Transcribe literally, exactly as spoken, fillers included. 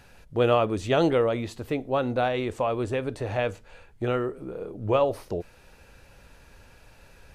When I was younger, I used to think one day if I was ever to have, you know, wealth or